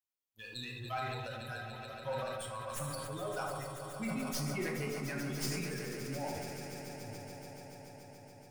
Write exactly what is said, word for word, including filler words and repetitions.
le, le varie modalità di Mortacova sono abbastanza collaudate, quindi si dire che gli anni sessanta e nuovi